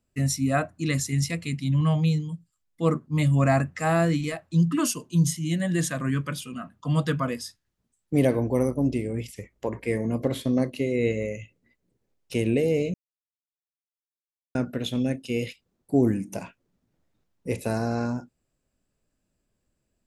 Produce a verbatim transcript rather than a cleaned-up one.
intensidad y la esencia que tiene uno mismo por mejorar cada día, incluso incide en el desarrollo personal. ¿Cómo te parece? Mira, concuerdo contigo, ¿viste? Porque una persona que, que lee, una persona que es culta, está